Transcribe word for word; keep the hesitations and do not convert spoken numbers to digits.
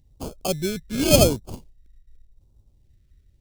अद्वितीय